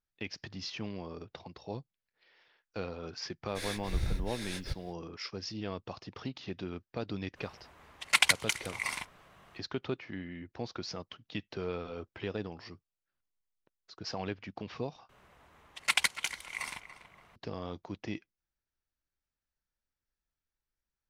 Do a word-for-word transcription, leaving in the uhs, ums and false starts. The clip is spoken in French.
Expédition euh, trente-trois. Euh, c'est pas vraiment un open world, mais ils ont euh, choisi un parti pris qui est de pas donner de cartes. T'as pas de cartes. Est-ce que toi tu penses que c'est un truc qui te euh, plairait dans le jeu? Parce que ça enlève du confort. T'as un côté